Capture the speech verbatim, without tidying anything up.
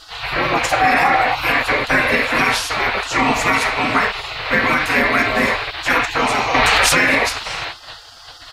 We work here when the judge calls a halt for proceedings.